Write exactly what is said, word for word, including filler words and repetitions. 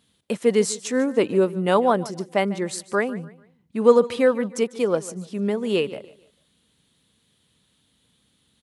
If it is true that you have no one to defend your spring, you will appear ridiculous and humiliated.